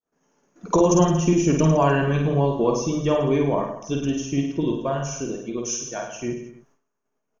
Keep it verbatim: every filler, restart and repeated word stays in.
高双区是中华人民共和国新疆维吾尔自治区吐鲁番市的一个市辖区。